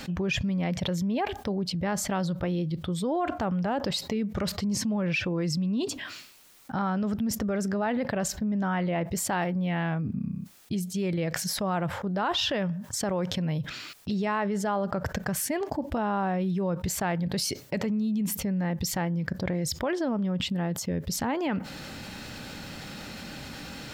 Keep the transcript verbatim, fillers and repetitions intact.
будешь менять размер, то у тебя сразу поедет узор там, да, то есть ты просто не сможешь его изменить. А, ну вот мы с тобой разговаривали, как раз вспоминали описание изделий, аксессуаров у Даши Сорокиной, и я вязала как-то косынку по ее описанию, то есть это не единственное описание, которое я использовала, мне очень нравится ее описание.